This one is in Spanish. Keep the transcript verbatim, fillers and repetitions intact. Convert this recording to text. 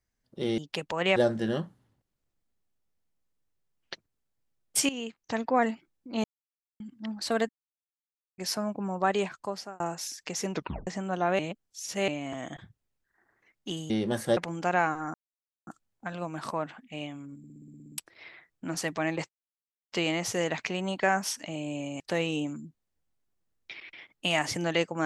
Eh, y que podría, Adelante, ¿no? sí, tal cual. Eh, sobre todo que son como varias cosas que siento que estoy haciendo a la vez eh, y Eh, más allá. apuntar a algo mejor. Em, no sé, ponerle, estoy en ese de las clínicas, eh, estoy eh, haciéndole como